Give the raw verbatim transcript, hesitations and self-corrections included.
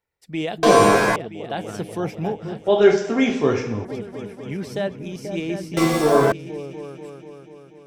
To be equitable, that's the first move. Well, there's three first moves. You said E C A C for